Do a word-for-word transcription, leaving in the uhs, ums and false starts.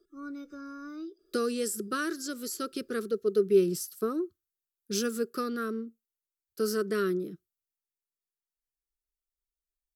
to jest bardzo wysokie prawdopodobieństwo, że wykonam to zadanie.